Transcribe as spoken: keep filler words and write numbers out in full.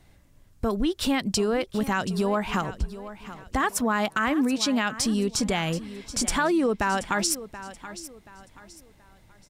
But we can't do it without your help. That's why I'm reaching out to you today to tell you about our